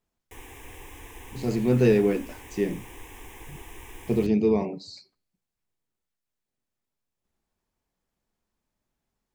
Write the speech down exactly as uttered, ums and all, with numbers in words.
O sea, cincuenta y de vuelta, cien. Cuatrocientos vamos.